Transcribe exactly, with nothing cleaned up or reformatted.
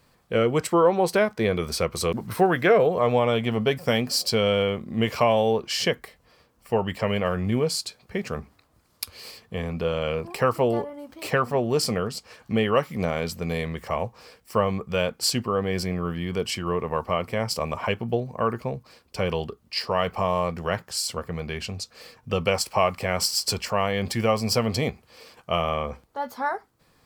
uh, which we're almost at the end of this episode. But before we go, I want to give a big thanks to Michal Schick for becoming our newest patron. And uh, careful careful listeners may recognize the name Michal from that super amazing review that she wrote of our podcast on the Hypable article titled Tripod Rex Recommendations, the best podcasts to try in two thousand seventeen. Uh, That's her?